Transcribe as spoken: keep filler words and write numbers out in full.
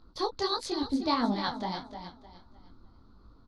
Stop dancing up and down out there.